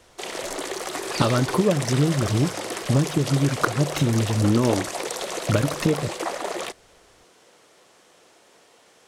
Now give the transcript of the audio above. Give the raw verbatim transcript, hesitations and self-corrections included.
Abantu ku bagirebire bariyo biruka batiinire munonga barikuteekateeka